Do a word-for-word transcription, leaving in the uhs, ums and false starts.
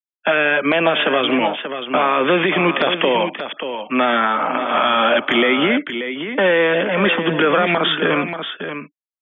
ε, με ένα σεβασμό. Α, δεν δείχνει ούτε αυτό, αυτό να α, επιλέγει. επιλέγει. Ε, εμείς από την πλευρά μας ε,